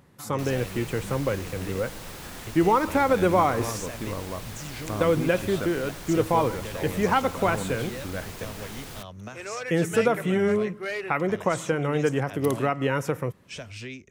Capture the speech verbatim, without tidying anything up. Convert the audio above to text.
Someday in the future, somebody can do it. If you wanted to have a device that would let you do, do the following. If you have a question, instead of you having the question, knowing that you have to go grab the answer from